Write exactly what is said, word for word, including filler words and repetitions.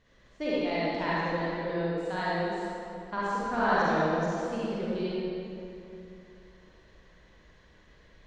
think Aunt Catherine in a growing silence. How surprised I was to see him again.